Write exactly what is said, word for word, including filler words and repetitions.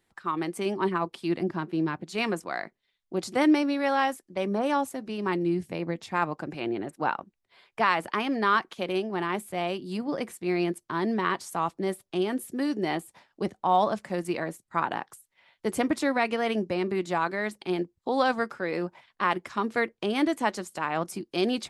commenting on how cute and comfy my pajamas were, which then made me realize they may also be my new favorite travel companion as well. Guys, I am not kidding when I say you will experience unmatched softness and smoothness with all of Cozy Earth's products. The temperature-regulating bamboo joggers and pullover crew add comfort and a touch of style to any